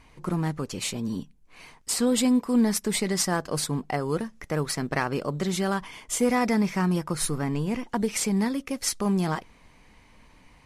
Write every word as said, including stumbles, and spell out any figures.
Kromé potěšení. Složenku na sto šedesát osm eur, kterou jsem právě obdržela, si ráda nechám jako suvenýr, abych si na Like vzpomněla.